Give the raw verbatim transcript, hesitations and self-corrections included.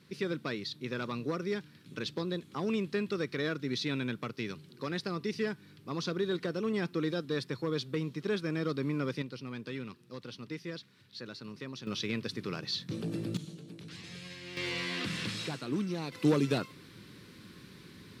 del País y de La Vanguardia responden a un intento de crear división en el partido. Con esta noticia vamos a abrir el Cataluña Actualidad de este jueves veintitrés de enero de mil novecientos noventa y uno. Otras noticias se las anunciamos en los siguientes titulares. Cataluña Actualidad.